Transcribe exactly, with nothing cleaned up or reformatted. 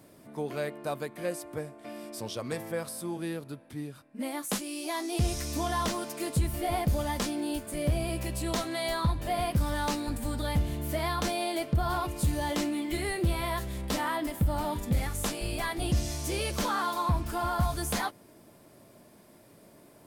correct avec respect, sans jamais faire sourire de pire. Merci Yannick pour la route que tu fais, pour la dignité que tu remets en paix. Quand la honte voudrait fermer les portes, tu allumes une lumière calme et forte. Merci Yannick d'y croire encore, de servir